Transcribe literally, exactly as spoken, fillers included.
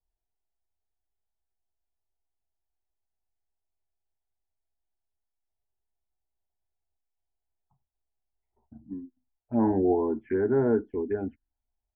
嗯，但我觉得酒店